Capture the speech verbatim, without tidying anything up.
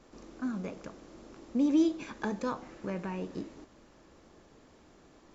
ah black dog maybe a dog whereby it